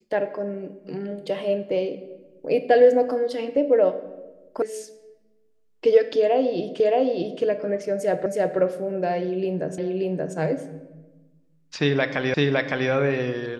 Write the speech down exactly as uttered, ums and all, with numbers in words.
estar con mucha gente, y tal vez no con mucha gente, pero pues, que yo quiera y, y quiera y, y que la conexión sea, sea profunda y linda, y linda, ¿sabes? Sí, la calidad, sí, la calidad de